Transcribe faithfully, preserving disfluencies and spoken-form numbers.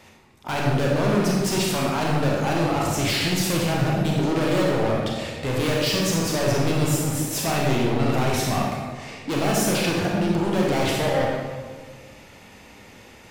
hundertneunundsiebzig von hunderteinundachtzig Schließfächern hatten die Brüder hergeräumt, der Wert schätzungsweise mindestens zwei Millionen Reichsmark. Ihr Meisterstück hatten die Brüder gleich vor Ort